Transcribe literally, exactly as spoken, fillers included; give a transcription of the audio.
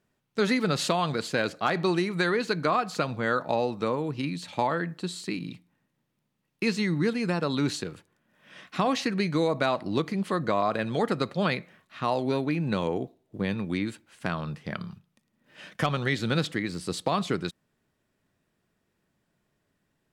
There's even a song that says, I believe there is a God somewhere, although he's hard to see. Is he really that elusive? How should we go about looking for God? And more to the point, how will we know when we've found him? Come and Reason Ministries is the sponsor of this